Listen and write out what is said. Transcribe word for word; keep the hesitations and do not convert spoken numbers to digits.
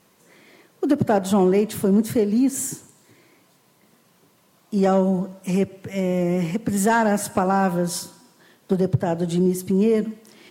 O deputado João Leite foi muito feliz e, ao rep, é, reprisar as palavras do deputado Diniz Pinheiro,